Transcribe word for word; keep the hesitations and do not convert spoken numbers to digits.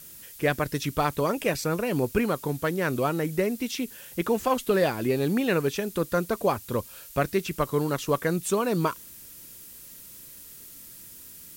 che ha partecipato anche a Sanremo, prima accompagnando Anna Identici e con Fausto Leali, e nel millenovecentottantaquattro partecipa con una sua canzone, Ma